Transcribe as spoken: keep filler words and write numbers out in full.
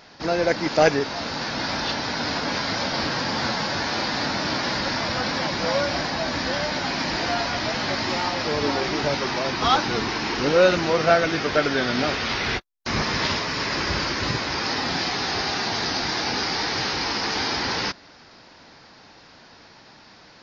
ਨਾ ਜਿਹੜਾ ਕੀਤਾ ਜੇ मोटरसाइकिल ही पकड़ देना ना